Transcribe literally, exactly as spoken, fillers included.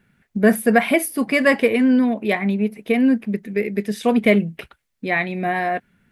بس بحسه كده كأنه يعني بيت... كأنك بت... بتشربي تلج يعني. ما